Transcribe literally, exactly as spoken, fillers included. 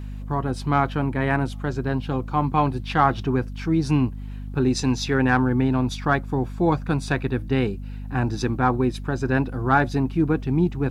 Protest march on Guyana's presidential compound charged with treason. Police in Suriname remain on strike for a fourth consecutive day, and Zimbabwe's president arrives in Cuba to meet with